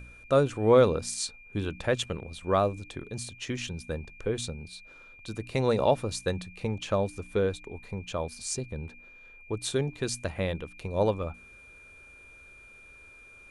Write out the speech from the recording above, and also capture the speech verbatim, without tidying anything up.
Those royalists whose attachment was rather to institutions than to persons, to the kingly office than to King Charles the First or King Charles the Second, would soon kiss the hand of King Oliver.